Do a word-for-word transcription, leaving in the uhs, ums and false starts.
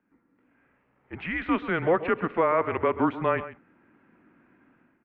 And Jesus in Mark chapter five and about verse nine,